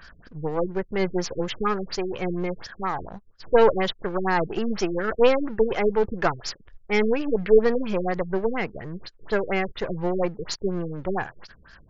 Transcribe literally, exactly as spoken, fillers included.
board with Missus O'Shaughnessy and Miss Hall, so as to ride easier and be able to gossip, and we had driven ahead of the wagons so as to avoid the stinging dust.